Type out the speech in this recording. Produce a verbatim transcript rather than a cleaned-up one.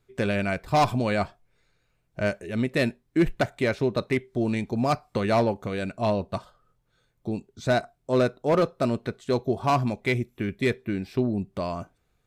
kuvittelee näitä hahmoja, ja miten yhtäkkiä sulta tippuu niin kuin matto jalkojen alta, kun sä olet odottanut, että joku hahmo kehittyy tiettyyn suuntaan,